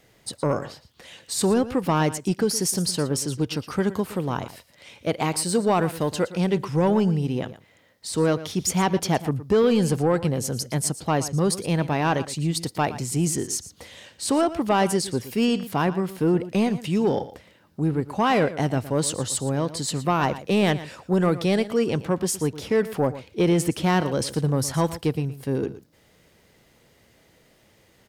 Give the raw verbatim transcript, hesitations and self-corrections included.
Earth. Soil provides ecosystem services which are critical for life. It acts as a water filter and a growing medium. Soil keeps habitat for billions of organisms and supplies most antibiotics used to fight diseases. Soil provides us with feed, fiber, food, and fuel. We require edaphos, or soil, to survive, and when organically and purposely cared for, it is the catalyst for the most health-giving food.